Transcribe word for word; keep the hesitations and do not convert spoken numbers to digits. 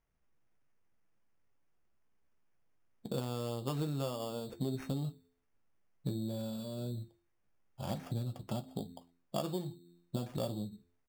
آه غزل، آه، اسمه إيه ده، استنى. ال- آه، عارفه ده، انا كنت عارفه. ارجون. لا، مش الارجون.